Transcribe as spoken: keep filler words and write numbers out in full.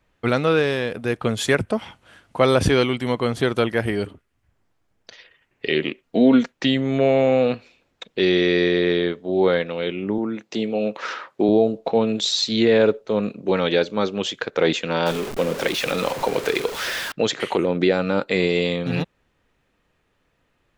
Hablando de, de conciertos, ¿cuál ha sido el último concierto al que has ido? El último, eh, bueno, el último, hubo un concierto, bueno, ya es más música tradicional, bueno, tradicional no, como te digo, música colombiana. Ujú. em,